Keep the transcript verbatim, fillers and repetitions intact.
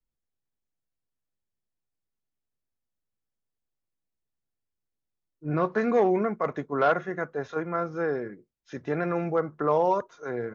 No tengo uno en particular, fíjate, soy más de si tienen un buen plot, eh,